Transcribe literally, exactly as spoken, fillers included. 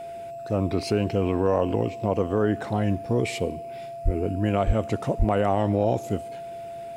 come to think as well, our Lord's not a very kind person. It may not have to cut my arm off if